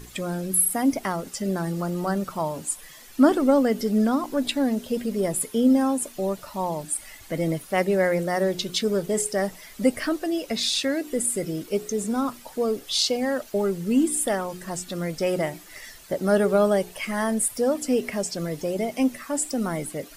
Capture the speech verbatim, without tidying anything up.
drones sent out to nine one one calls. Motorola did not return K P B S emails or calls, but in a February letter to Chula Vista, the company assured the city it does not, quote, share or resell customer data, that Motorola can still take customer data and customize it